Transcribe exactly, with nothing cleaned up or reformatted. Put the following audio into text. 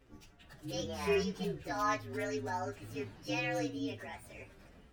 Make sure you can dodge really well because you're generally the aggressor.